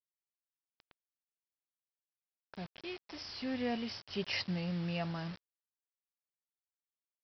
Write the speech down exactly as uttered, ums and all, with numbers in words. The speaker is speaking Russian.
Какие-то сюрреалистичные мемы.